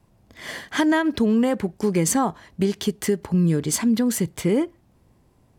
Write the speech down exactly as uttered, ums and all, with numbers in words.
하남 동네 복국에서 밀키트 복요리 삼 종 세트,